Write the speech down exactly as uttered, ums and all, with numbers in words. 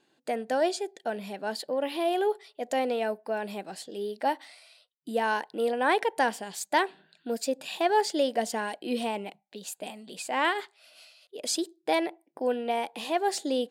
Sitten toiset on hevosurheilu ja toinen joukkue on hevosliiga. Ja niillä on aika tasasta, mutta sitten hevosliiga saa yhden pisteen lisää. Ja sitten kun ne hevosliiga